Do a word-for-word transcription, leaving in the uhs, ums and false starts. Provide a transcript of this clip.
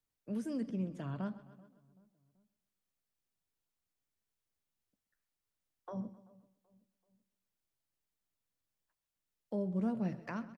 무슨 느낌인지 알아? 어, 어, 뭐라고 할까?